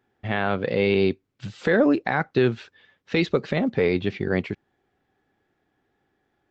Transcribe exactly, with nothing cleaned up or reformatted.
have a fairly active Facebook fan page if you're interested.